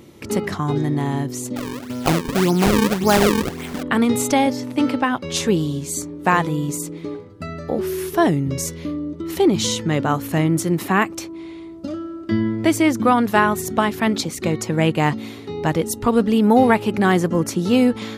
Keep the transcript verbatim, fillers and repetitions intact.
to calm the nerves. Empty your mind of worry and instead think about trees, valleys, or phones. Finnish mobile phones, in fact. This is Grand Valse by Francisco Tárrega, but it's probably more recognisable to you